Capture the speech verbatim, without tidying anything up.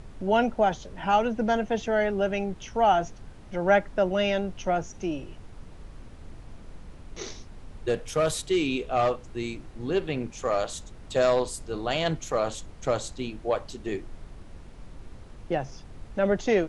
One question, how does the beneficiary living trust direct the land trustee? The trustee of the living trust tells the land trust trustee what to do. Yes. Number two,